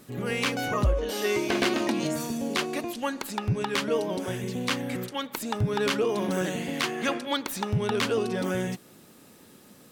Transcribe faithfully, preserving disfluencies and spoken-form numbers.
Green for the ladies. Get one thing with a blow on mind. Get one thing with a blow on mind. Get one thing with a blow your mind.